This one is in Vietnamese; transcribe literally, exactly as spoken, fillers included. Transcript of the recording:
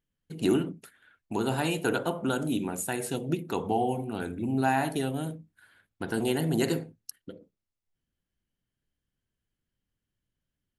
Kiểu bữa tao thấy tụi nó up lên gì mà say sơ pickleball rồi lung la hết trơn á. Mà tao nghe nói mày nhớ cái